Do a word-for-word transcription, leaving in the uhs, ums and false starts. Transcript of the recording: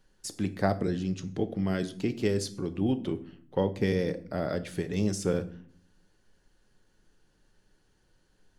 explicar para a gente um pouco mais o que que é esse produto, qual que é a, a diferença?